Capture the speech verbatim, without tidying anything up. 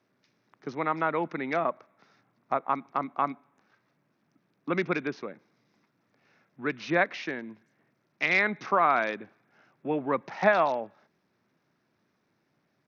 Because when I'm not opening up, I, I'm, I'm, I'm, let me put it this way. Rejection and pride will repel